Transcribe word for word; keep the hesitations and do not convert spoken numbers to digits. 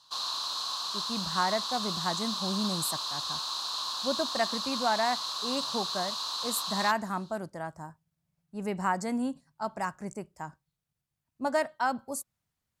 क्योंकि भारत का विभाजन हो ही नहीं सकता था। वो तो प्रकृति द्वारा एक होकर इस धराधाम पर उतरा था। ये विभाजन ही अप्राकृतिक था। मगर अब उस